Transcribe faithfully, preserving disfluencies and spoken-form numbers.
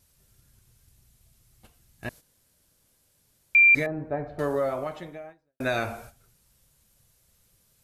And again, thanks for uh, watching, guys. And, uh,